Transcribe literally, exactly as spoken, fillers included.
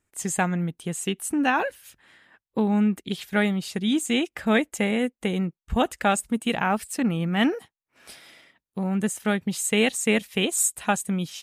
zusammen mit dir sitzen darf. Und ich freue mich riesig, heute den Podcast mit dir aufzunehmen. Und es freut mich sehr, sehr fest, hast du mich